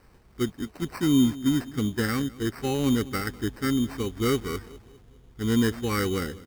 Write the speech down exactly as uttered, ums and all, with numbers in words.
But if the two doos come down, they fall on their back, they turn themselves over, and then they fly away.